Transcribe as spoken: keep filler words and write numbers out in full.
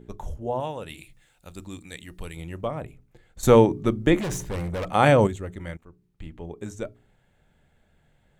the quality of the gluten that you're putting in your body. So the biggest thing that I always recommend for people is that